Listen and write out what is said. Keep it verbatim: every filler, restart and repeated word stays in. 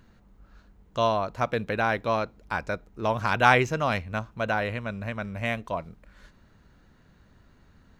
ก็ถ้าเป็นไปได้ก็อาจจะลองหาไดซะหน่อยเนาะมาไดให้มันให้มันแห้งก่อน